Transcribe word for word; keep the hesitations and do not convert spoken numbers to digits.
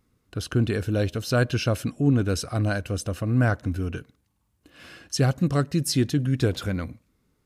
Das könnte er vielleicht auf Seite schaffen, ohne dass Anna etwas davon merken würde. Sie hatten praktizierte Gütertrennung.